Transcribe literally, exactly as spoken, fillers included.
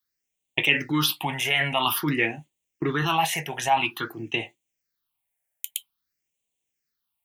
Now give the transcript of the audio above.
Aquest gust pungent de la fulla prové de l'àcid oxàlic que conté.